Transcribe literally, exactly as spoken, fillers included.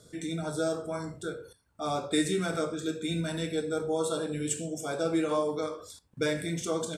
तीन हज़ार पॉइंट तेज़ी में था पिछले तीन महीने के अंदर। बहुत सारे निवेशकों को फ़ायदा भी रहा होगा। बैंकिंग स्टॉक्स ने